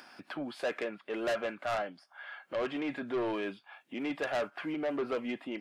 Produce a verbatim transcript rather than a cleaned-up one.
two seconds eleven times. Now what you need to do is you need to have three members of your team